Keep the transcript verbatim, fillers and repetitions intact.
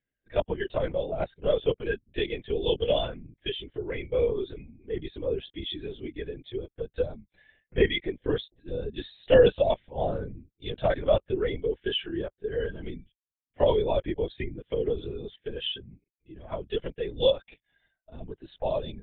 a couple here talking about Alaska, but I was hoping to dig into a little bit on fishing for rainbows and maybe some other species as we get into it. But um, maybe you can first uh, just start us off on, you know, talking about the rainbow fishery up there. And I mean, probably a lot of people have seen the photos of those fish and, you know, how different they look uh, with the spotting.